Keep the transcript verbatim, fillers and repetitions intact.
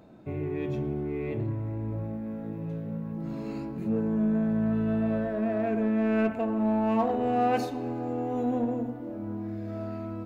Vere pasu